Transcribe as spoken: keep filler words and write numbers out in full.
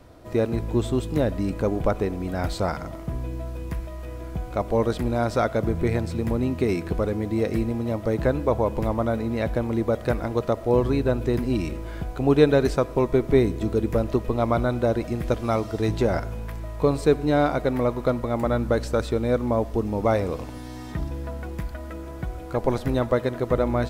khususnya di Kabupaten Minahasa. Kapolres Minahasa A K B P Hensley Moningkey kepada media ini menyampaikan bahwa pengamanan ini akan melibatkan anggota Polri dan T N I. Kemudian dari Satpol P P juga dibantu pengamanan dari internal gereja. Konsepnya akan melakukan pengamanan baik stasioner maupun mobile. Kapolres menyampaikan kepada masyarakat